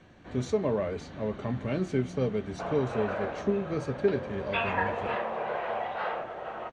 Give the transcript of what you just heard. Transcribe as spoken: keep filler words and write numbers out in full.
To summarize, our comprehensive survey discloses the true versatility of the method.